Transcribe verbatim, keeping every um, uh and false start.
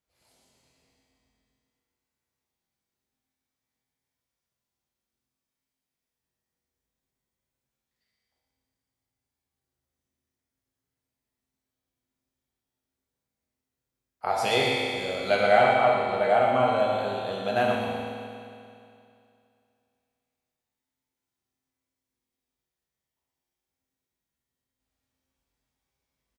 Ah, sí, le regaron mal, le regaron mal el, el- el veneno.